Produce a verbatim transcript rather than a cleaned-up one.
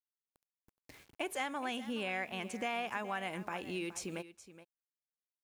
It's Emily here, and today I want to invite you to make